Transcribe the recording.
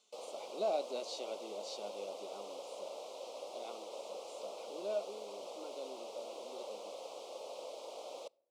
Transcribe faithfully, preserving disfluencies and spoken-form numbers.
صح. لا هذا الشيء غادي هذا الشيء غادي غادي يعاون بزاف يعاون بزاف الصراحة. ولا وكما قال